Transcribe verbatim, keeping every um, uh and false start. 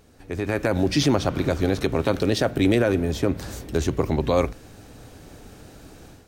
etcétera, etcétera, muchísimas aplicaciones que, por lo tanto, en esa primera dimensión del supercomputador